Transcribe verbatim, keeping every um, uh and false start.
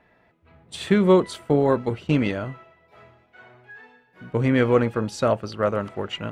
Two votes for Bohemia. Bohemia voting for himself is rather unfortunate.